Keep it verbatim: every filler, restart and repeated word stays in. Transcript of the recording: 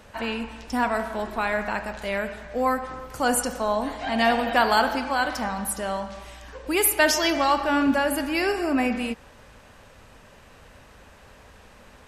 Happy to have our full choir back up there, or close to full. I know we've got a lot of people out of town still. We especially welcome those of you who may be